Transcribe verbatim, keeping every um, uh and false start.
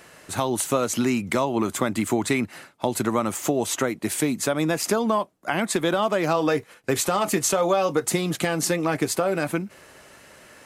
Hull's first league goal of twenty fourteen halted a run of four straight defeats. I mean, they're still not out of it, are they, Hull? They, they've started so well, but teams can sink like a stone, Evan.